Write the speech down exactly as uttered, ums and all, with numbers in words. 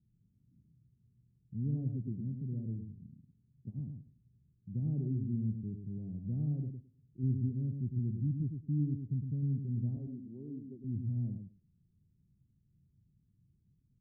And realize that the answer to that is God. God is the answer to why. God is the answer to the deepest fears, concerns, anxieties, worries that you have.